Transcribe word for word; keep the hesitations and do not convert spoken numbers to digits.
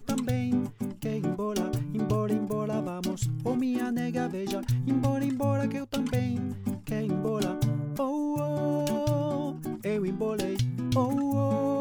também. Que embola, embola, embola, vamos. Oh, minha nega, veja, embora, embora que eu também. Que embola, oh, oh, eu embolei, oh, oh.